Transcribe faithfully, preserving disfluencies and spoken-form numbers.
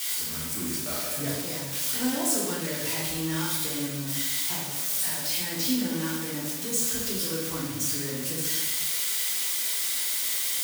Until we start. Yeah. yeah. And I also wonder, had he not been, had uh, Tarantino not been at this particular point in his career, because